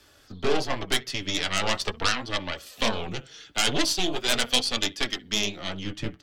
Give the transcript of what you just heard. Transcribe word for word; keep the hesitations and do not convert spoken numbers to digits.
The Bills on the big T V, and I watch the Browns on my phone. Now, I will say with N F L Sunday Ticket being on YouTube